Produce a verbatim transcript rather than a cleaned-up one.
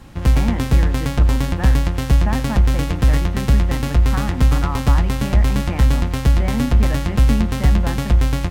and irresistible dessert. Start by saving thirty-three percent with Prime on all body care and candles. Then get a fifteen cent bunch of